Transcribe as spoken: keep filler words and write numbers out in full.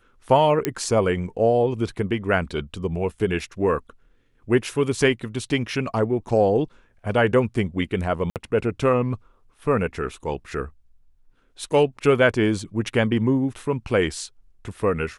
far excelling all that can be granted to the more finished work, which for the sake of distinction I will call, and I don't think we can have a much better term, furniture sculpture. Sculpture, that is, which can be moved from place to furnish